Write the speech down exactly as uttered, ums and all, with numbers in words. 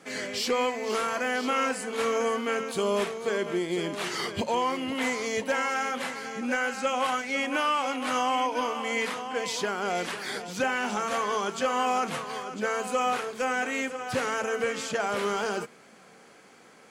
شوهر مظلوم تو ببین، امیدم نزا اینا ناامید بشن، زهرا جان نزار غریب تر بشم.